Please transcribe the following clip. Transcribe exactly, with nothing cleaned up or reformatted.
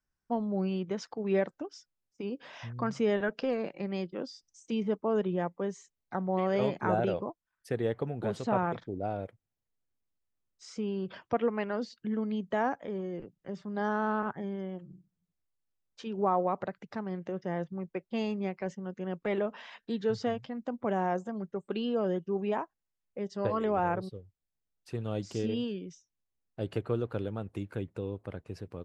como muy descubiertos, ¿sí? Mm. Considero que en ellos sí se podría, pues, a modo No, de claro. abrigo, Sería como un caso usar. particular. Sí, por lo menos Lunita eh, es una eh, chihuahua prácticamente, o sea, es muy pequeña, casi no tiene pelo, y yo sé Ujú. que en temporadas de mucho frío, de lluvia, eso le va a dar, Peligroso. Si no hay que, sí, hay que colocarle mantica y todo para que se pueda